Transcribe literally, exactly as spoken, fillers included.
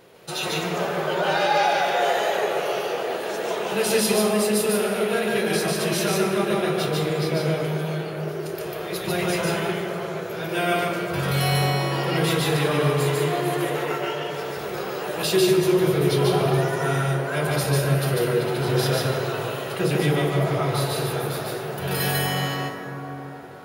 Because of you, I'm